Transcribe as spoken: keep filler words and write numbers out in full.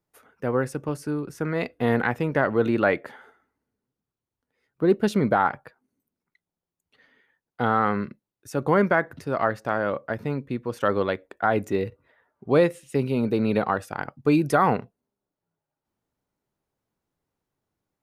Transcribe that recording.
that we're supposed to submit, and I think that really like really pushed me back. Um, so going back to the art style, I think people struggle like I did with thinking they need an art style, but you don't.